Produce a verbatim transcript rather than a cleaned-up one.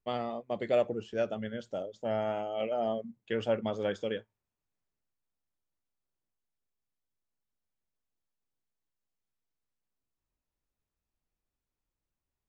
Me ha, me ha picado la curiosidad también esta. Esta- ahora quiero saber más de la historia.